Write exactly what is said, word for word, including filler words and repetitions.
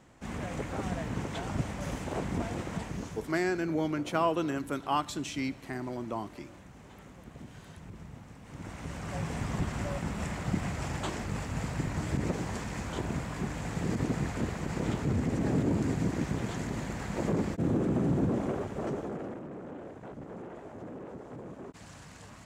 Both man and woman, child and infant, ox and sheep, camel and donkey.